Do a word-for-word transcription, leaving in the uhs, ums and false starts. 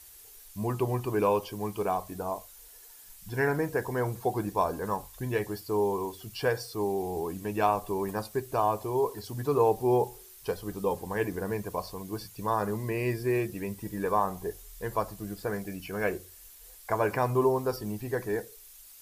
molto molto veloce, molto rapida, generalmente è come un fuoco di paglia, no? Quindi hai questo successo immediato, inaspettato e subito dopo, cioè subito dopo, magari veramente passano due settimane, un mese, diventi rilevante. E infatti tu giustamente dici, magari cavalcando l'onda significa che